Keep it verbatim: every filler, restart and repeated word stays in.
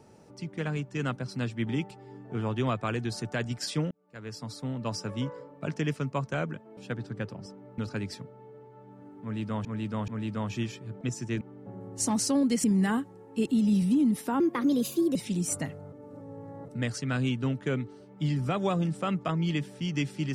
Particularité d'un personnage biblique. Et aujourd'hui, on va parler de cette addiction qu'avait Samson dans sa vie. Pas le téléphone portable, chapitre quatorze, notre addiction. On lit dans, on lit dans, on lit dans Juge, mais c'était... Samson décimna et il y vit une femme parmi les filles des Philistins. Merci Marie. Donc, euh, il va voir une femme parmi les filles des Philistins.